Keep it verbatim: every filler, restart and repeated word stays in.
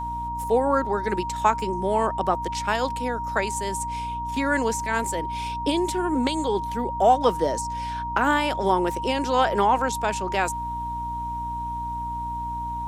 Forward, we're going to be talking more about the childcare crisis here in Wisconsin. Intermingled through all of this, I, along with Angela and all of our special guests,